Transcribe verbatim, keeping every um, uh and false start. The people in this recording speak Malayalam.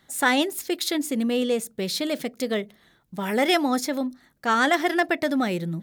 സയൻസ് ഫിക്ഷൻ സിനിമയിലെ സ്പെഷ്യൽ ഇഫക്റ്റുകൾ വളരെ മോശവും, കാലഹരണപ്പെട്ടതുമായിരുന്നു.